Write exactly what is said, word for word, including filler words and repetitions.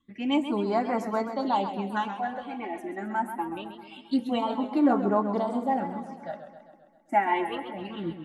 Tiene su vida resuelta y la de quién sabe cuántas generaciones más también. Y fue algo que logró gracias a la música. O sea, es increíble.